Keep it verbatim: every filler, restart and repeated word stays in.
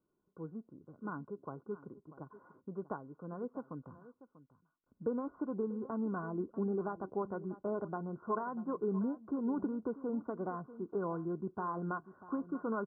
positive, ma anche qualche critica. I dettagli con Alessia Fontana. Benessere degli animali, un'elevata quota di erba nel foraggio e mucche nutrite senza grassi e olio di palma. Questi sono alcuni